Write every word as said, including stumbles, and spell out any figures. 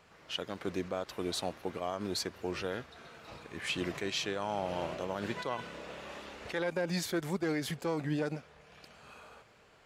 Chacun peut débattre de son programme, de ses projets, et puis le cas échéant, d'avoir une victoire. Quelle analyse faites-vous des résultats en Guyane ?